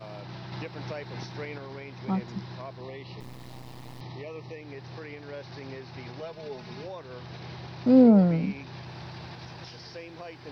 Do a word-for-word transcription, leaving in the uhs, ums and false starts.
Uh, different type of strainer arrangement in operation. The other thing that's pretty interesting is the level of water mm. will be the same height